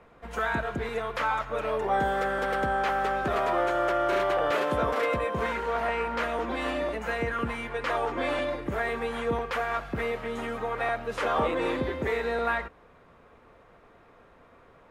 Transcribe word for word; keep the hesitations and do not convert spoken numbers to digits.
Try to be on top of the world, the world. So many people hating on me, and they don't even know me. Claiming you on top, pimping, you gon' have to show me. If you're feeling like